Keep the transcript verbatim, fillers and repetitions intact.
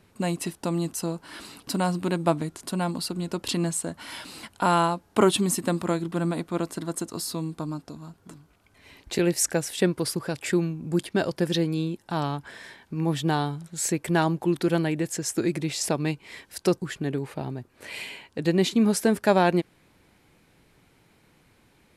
najít si v tom něco, co nás bude bavit, co nám osobně to přinese a proč my si ten projekt budeme i po roce dvacet osm pamatovat. Čili vzkaz všem posluchačům, buďme otevření a možná si k nám kultura najde cestu, i když sami v to už nedoufáme. Dnešním hostem v kavárně